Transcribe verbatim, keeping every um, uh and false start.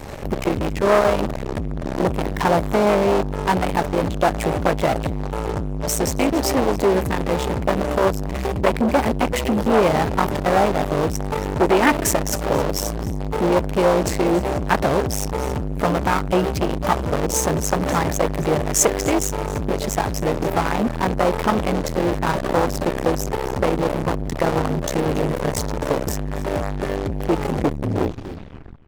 the two D drawing, looking at colour theory, and they have the introductory project. So students who will do the Foundation of Film course, they can get an extra year after their A-levels with the Access course. We appeal to adults from about eighty upwards, and sometimes they could be in their sixties, which is absolutely fine, and they come into our course because they would want to go on to a university course. We can give them